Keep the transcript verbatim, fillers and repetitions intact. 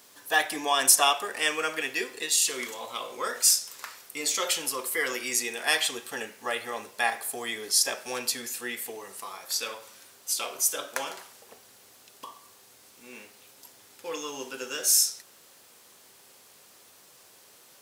vacuum wine stopper, and what I'm going to do is show you all how it works. The instructions look fairly easy, and they're actually printed right here on the back for you as step one, two, three, four, and five. So, let's start with step one. Mm. Pour a little bit of this.